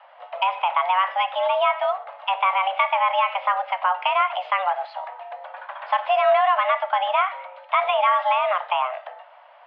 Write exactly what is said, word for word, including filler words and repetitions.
Beste talde batzuekin lehiatu eta realitate berriak ezagutzeko aukera izango duzu. zortziehun euro banatuko dira talde irabazleen artean.